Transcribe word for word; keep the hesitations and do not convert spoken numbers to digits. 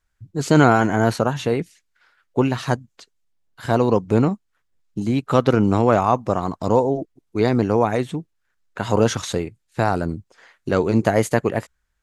بس انا انا أنا صراحه شايف كل حد خاله ربنا ليه قدر ان هو يعبر عن ارائه ويعمل اللي هو عايزه كحريه شخصيه فعلا. لو انت عايز تاكل اكل